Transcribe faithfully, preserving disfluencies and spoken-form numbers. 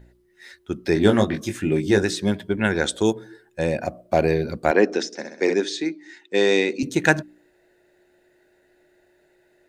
Το ότι τελειώνω αγγλική φιλολογία δεν σημαίνει ότι πρέπει να εργαστώ ε, απαραι, απαραίτητα στην εκπαίδευση ε, ή και κάτι